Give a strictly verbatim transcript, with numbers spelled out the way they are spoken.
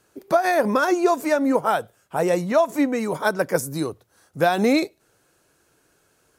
התפאר, מה היופי המיוחד? היה יופי מיוחד לכסדיות. ואני